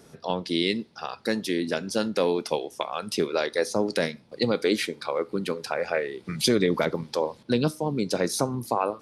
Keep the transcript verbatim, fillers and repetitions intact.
案件嚇，跟住引申到逃犯條例嘅修訂，因為俾全球嘅觀眾睇係唔需要了解咁多。另一方面就係深化啦，